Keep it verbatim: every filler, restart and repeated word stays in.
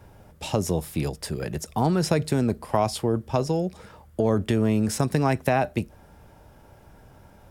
puzzle feel to it. It's almost like doing the crossword puzzle or doing something like that. Be-